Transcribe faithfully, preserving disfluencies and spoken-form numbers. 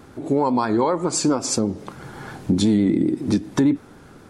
Com a maior vacinação de, de tríplice